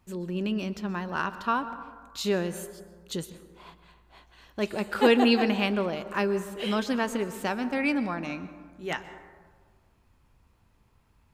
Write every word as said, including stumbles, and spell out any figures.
leaning into my laptop, just, just like I couldn't even handle it. I was emotionally invested. It was seven thirty in the morning. Yeah.